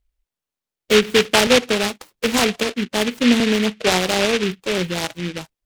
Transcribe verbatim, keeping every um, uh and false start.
El cefalotórax es alto y parece más o menos cuadrado visto desde arriba.